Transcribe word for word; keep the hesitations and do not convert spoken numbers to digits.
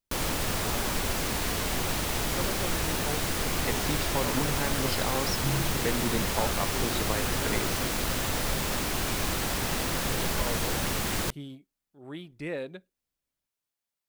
Es sieht voll unheimlich aus, wenn du den Tauchapfel so weit drehst. He redid